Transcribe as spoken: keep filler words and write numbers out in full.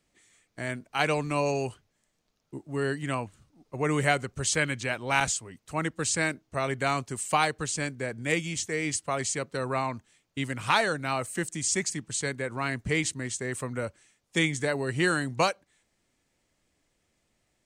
And I don't know where, you know, what do we have the percentage at last week? twenty percent, probably down to five percent that Nagy stays, probably see up there around even higher now at fifty, sixty percent that Ryan Pace may stay from the things that we're hearing. But